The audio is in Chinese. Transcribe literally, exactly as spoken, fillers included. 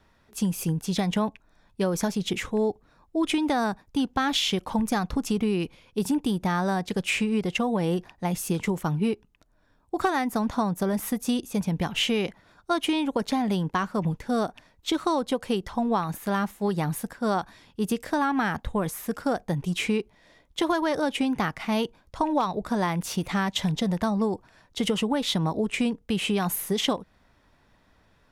进行激战中。有消息指出，乌军的第八十空降突击旅已经抵达了这个区域的周围来协助防御。乌克兰总统泽伦斯基先前表示，俄军如果占领巴赫姆特之后，就可以通往斯拉夫扬斯克以及克拉马托尔斯克等地区，这会为俄军打开通往乌克兰其他城镇的道路。这就是为什么乌军必须要死守